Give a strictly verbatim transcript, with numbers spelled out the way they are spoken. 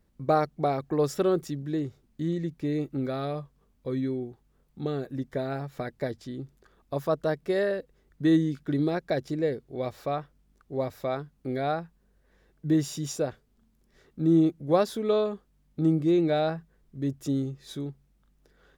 Bakba klɔsɔrɔ̃ tible i like ŋgaa ɔyo ma likaa fakaci ɔfatakɛ be yi klima kaci lɛ wafa wafa ŋgaa be sisa ni gwasu lɔ niŋge ŋgaa be tiŋ su